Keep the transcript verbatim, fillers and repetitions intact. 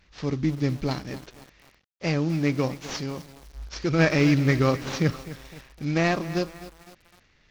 Forbidden Planet è un negozio, secondo me è il negozio nerd